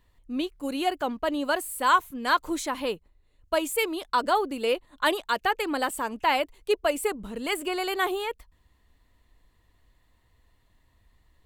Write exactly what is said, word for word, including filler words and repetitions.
मी courier कंपनीवर साफ नाखुश आहे. पैसे मी आगाऊ दिले आणि आता ते मला सांगतायत की पैसे भरलेच गेलेले नाहीयेत!